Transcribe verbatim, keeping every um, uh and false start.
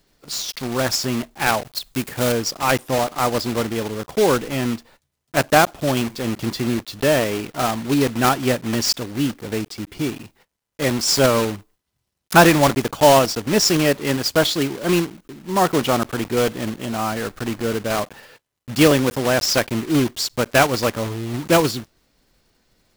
stressing out because I thought I wasn't going to be able to record. And at that point, and continued today, um, we had not yet missed a week of A T P. And so I didn't want to be the cause of missing it, and especially, I mean, Marco and John are pretty good, and, and I are pretty good about dealing with the last second oops, but that was like a, that was